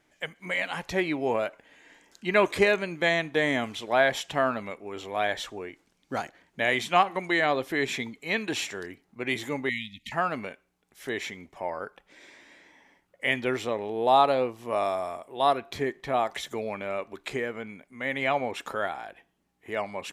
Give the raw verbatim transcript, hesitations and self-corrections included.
Man, I tell you what, you know, Kevin Van Dam's last tournament was last week. Right. Now, he's not going to be out of the fishing industry, but he's going to be in the tournament fishing part. And there's a lot of uh, a lot of TikToks going up with Kevin. Man, he almost cried. He almost